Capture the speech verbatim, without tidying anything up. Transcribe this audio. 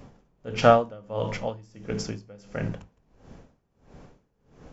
The child divulged all his secrets to his best friend.